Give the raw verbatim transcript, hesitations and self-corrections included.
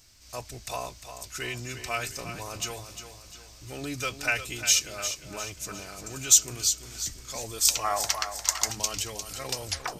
Apple Pop, create a new Python module. I'm going to leave the package uh, blank for now. We're just going to call this file or module hello.